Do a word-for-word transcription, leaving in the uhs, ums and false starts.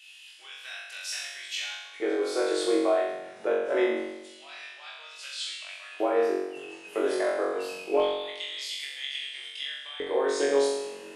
with that uh, Santa Cruz Jack because it was such a sweet bike. But I mean, why why was it such a sweet bike? Right? Why is it for this kind of purpose? Well, you could make it into a geared bike or a single.